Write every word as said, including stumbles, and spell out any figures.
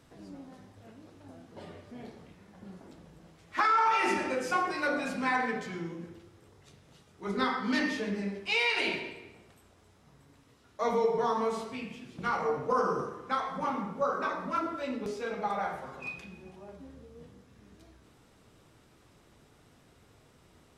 How is it that something of this magnitude was not mentioned in any of Obama's speeches? Not a word, not one word, not one thing was said about Africa.